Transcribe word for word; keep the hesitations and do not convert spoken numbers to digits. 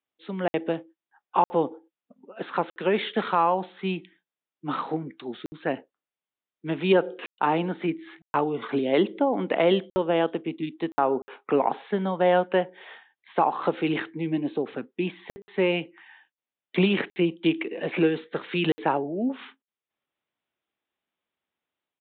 zum Leben. Aber es kann das grösste Chaos sein, man kommt daraus raus. Man wird einerseits auch ein bisschen älter und älter werden bedeutet auch gelassener werden, Sachen vielleicht nicht mehr so verbissen sehen. Gleichzeitig es löst sich vieles auch auf.